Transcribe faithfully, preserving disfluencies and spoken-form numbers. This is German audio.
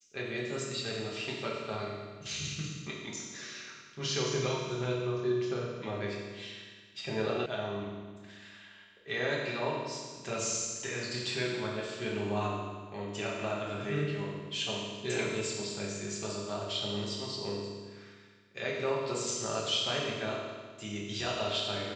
erwähnt hast, ich werde ihn auf jeden Fall fragen. Du musst dich auf den Laufenden halten, auf jeden Fall. Mache ich. Ich kann ja, ähm, er glaubt, dass, also die Türken waren ja früher Nomaden und die hatten eine andere Mhm. Religion. Schon Ja. Tengrismus heißt die, es war so eine Art Schamanismus und er glaubt, dass es eine Art Steine gab, die Yada-Steine.